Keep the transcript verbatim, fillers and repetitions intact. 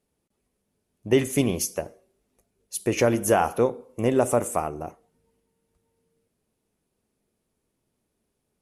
Delfinista: specializzato nella farfalla.